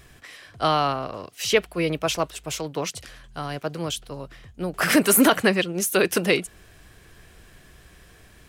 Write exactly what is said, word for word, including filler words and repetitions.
В Щепку я не пошла, потому что пошел дождь. Я подумала, что, ну, какой-то знак, наверное, не стоит туда идти.